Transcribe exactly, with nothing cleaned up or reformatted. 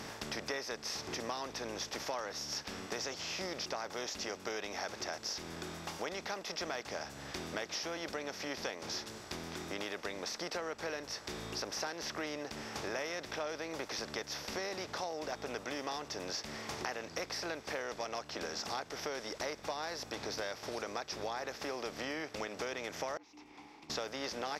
to deserts, to mountains, to forests. There's a huge diversity of birding habitats. When you come to Jamaica, make sure you bring a few things. You need to bring mosquito repellent, some sunscreen, layered clothing because it gets fairly cold up in the Blue Mountains, and an excellent pair of binoculars. I prefer the eight bys because they afford a much wider field of view when birding in forest. So these night